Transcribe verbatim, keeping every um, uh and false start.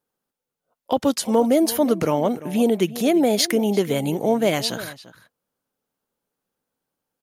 Op it moment fan de brân wiene der gjin minsken yn de wenning oanwêzich.